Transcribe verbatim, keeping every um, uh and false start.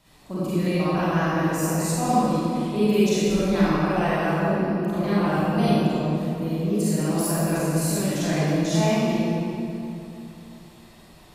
Continueremo a parlare di questa scomodi e invece torniamo a parlare, torniamo all'argomento dell'inizio della nostra trasmissione, cioè gli incendi.